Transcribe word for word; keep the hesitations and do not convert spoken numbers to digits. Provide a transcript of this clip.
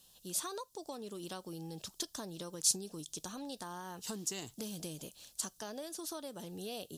이 산업보건의로 일하고 있는 독특한 이력을 지니고 있기도 합니다. 현재? 네네네. 작가는 소설의 말미에 이